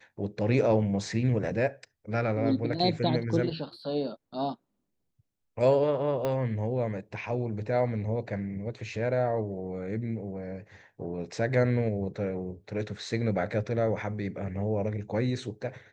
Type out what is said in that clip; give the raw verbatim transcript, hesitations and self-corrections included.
والطريقه والممثلين والاداء. لا لا لا، بقول لك ايه، والبداية بتاعت فيلم كل ميزان. شخصية اه. اه اه اه اه ان هو من التحول بتاعه، من ان هو كان واد في الشارع وابن و- واتسجن، وط- وطريقته في السجن، وبعد كده طلع وحب يبقى ان هو راجل كويس وبتاع.